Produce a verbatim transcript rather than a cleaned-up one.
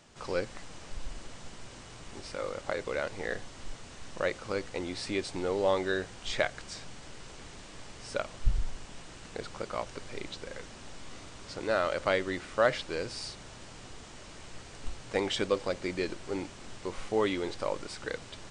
click. And so if I go down here, right click, and you see it's no longer checked. So just click off the page there. So now if I refresh this, things should look like they did when before you installed the script.